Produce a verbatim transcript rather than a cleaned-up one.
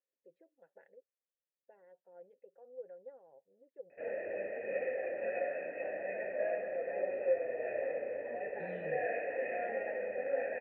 phía trước mặt bạn ấy, và có những cái con người nó nhỏ như kiểu